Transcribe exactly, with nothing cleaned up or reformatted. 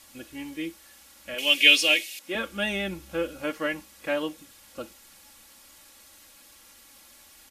in the community. And one girl's like, yep, me and her, her friend, Caleb.